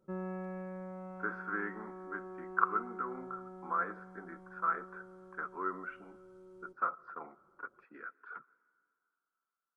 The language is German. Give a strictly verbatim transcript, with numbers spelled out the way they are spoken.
Deswegen wird die Gründung meist in die Zeit der römischen Besatzung datiert.